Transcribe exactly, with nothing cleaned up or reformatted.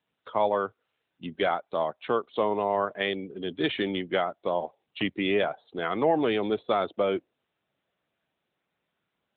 color. You've got uh, chirp sonar, and in addition, you've got uh, G P S. Now, normally on this size boat,